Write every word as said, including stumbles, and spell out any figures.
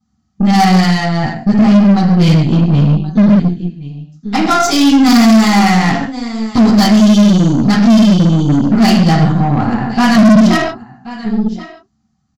na na tayong mag-blend in eh. Mm-hmm. I'm not saying na totally naki-ride lang ako. Parang siya, parang siya.